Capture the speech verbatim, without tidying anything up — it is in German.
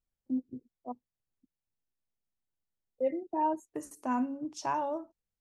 Ebenfalls, bis dann. Ciao.